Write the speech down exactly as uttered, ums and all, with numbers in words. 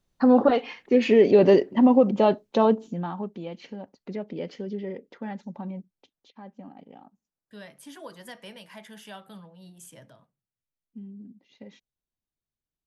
他们会就是有的他们会比较着急嘛，会别车，不叫别车，就是突然从旁边插进来这样。对，其实我觉得在北美开车是要更容易一些的。嗯，确实。